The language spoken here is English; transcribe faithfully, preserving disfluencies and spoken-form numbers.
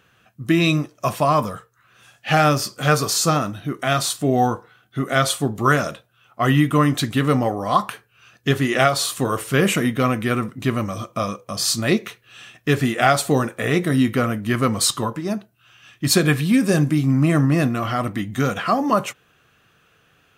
being a father, has has a son who asks for who asks for bread. Are you going to give him a rock? If he asks for a fish, are you going to get, give him a, a, a snake? If he asks for an egg, are you going to give him a scorpion? He said, if you then, being mere men, know how to be good, how much